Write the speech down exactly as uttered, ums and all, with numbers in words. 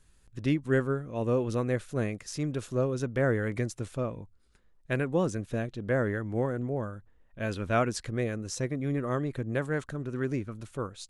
The deep river, although it was on their flank, seemed to flow as a barrier against the foe. And it was, in fact, a barrier more and more, as without its command the Second Union Army could never have come to the relief of the First.